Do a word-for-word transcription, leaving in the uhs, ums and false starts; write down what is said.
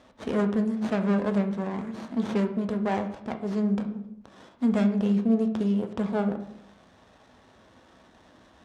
She opened several other drawers and showed me the wealth that was in them, and then gave me the key of the whole.